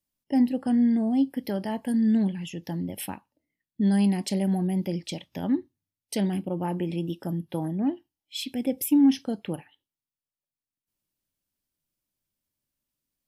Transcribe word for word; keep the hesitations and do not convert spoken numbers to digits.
pentru că noi câteodată nu îl ajutăm de fapt. Noi în acele momente îl certăm, cel mai probabil ridicăm tonul și pedepsim mușcătura.